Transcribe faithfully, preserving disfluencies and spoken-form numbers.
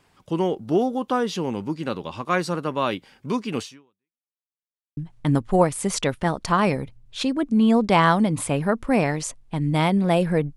この防護対象の武器などが破壊された場合、武器の使用 And the poor sister felt tired. She would kneel down and say her prayers, and then lay her